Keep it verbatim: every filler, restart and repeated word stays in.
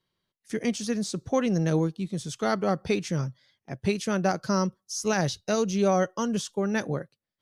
If you're interested in supporting the network, you can subscribe to our Patreon at patreon.com slash LGR underscore network.